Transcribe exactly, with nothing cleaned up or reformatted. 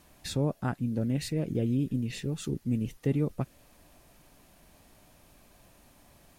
Regresó a Indonesia y allí inició su ministerio pastoral.